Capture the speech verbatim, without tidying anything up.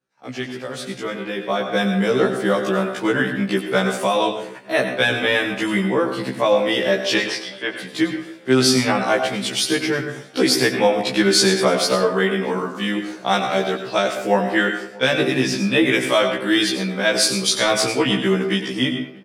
I'm Jake Tokarski, joined today by Ben Miller. If you're out there on Twitter, you can give Ben a follow at BenManDoingWork. You can follow me at Jake fifty-two. If you're listening on iTunes or Stitcher, please take a moment to give us a five-star rating or review on either platform here. Ben, it is negative five degrees in Madison, Wisconsin. What are you doing to beat the heat?